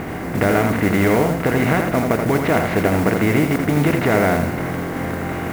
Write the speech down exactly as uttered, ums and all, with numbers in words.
Dalam video, terlihat empat bocah sedang berdiri di pinggir jalan.